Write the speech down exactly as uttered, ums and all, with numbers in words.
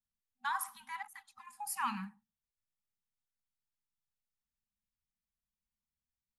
Nossa, que interessante. Como funciona?